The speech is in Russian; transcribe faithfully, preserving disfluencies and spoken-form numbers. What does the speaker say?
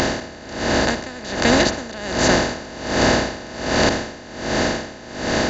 а как же конечно нравится